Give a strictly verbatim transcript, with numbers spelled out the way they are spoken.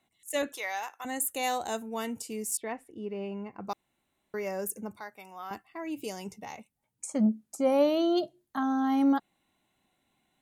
So, Kira, on a scale of one to stress eating a box of Oreos in the parking lot, how are you feeling today? Today, I'm